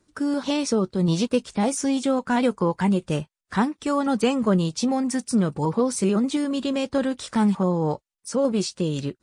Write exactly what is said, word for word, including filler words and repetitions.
空並走と二次的耐水浄化力を兼ねて、艦橋の前後にいち門ずつの母ホース よんじゅうミリメートル 機関砲を装備している。